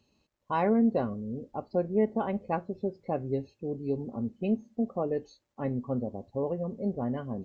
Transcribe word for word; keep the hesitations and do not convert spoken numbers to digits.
Hiram Downey absolvierte ein klassisches Klavierstudium am Kingston College, einem Konservatorium in seiner Heimat.